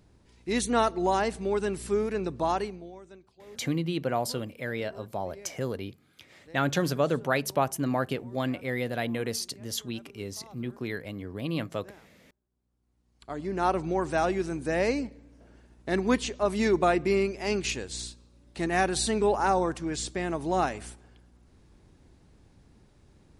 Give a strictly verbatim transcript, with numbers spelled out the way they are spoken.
Is not life more than food and the body more than clothing? Opportunity, but also an area of volatility. Now, in terms of other bright spots in the market, one area that I noticed this week is nuclear and uranium focus. Are you not of more value than they? And which of you, by being anxious, can add a single hour to his span of life?